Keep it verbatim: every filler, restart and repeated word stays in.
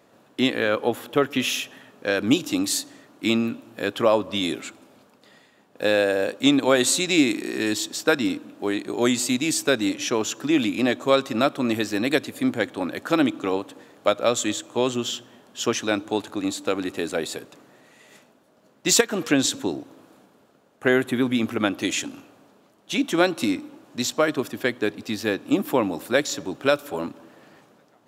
in, uh, of Turkish uh, meetings in, uh, throughout the year. Uh, in O E C D uh, study, O E C D study shows clearly inequality not only has a negative impact on economic growth, but also it causes social and political instability, as I said. The second principle, priority will be implementation. G twenty, despite of the fact that it is an informal, flexible platform,